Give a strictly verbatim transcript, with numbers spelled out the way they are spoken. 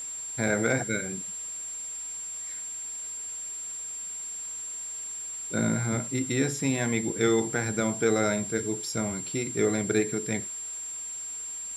É verdade. Aham. E, e assim, amigo, eu, perdão pela interrupção aqui, eu lembrei que eu tenho